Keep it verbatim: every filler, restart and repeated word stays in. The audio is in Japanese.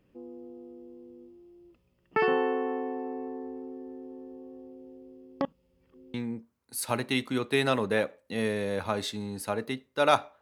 されていく予定なので、えー配信されていったら、